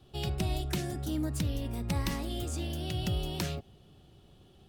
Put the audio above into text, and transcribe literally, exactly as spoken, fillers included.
気持ちが大事